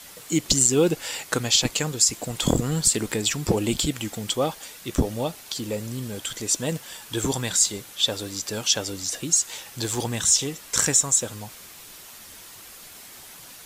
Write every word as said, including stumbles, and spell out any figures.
épisode. Comme à chacun de ces comptes ronds, c'est l'occasion pour l'équipe du comptoir et pour moi, qui l'anime toutes les semaines, de vous remercier, chers auditeurs, chères auditrices, de vous remercier très sincèrement.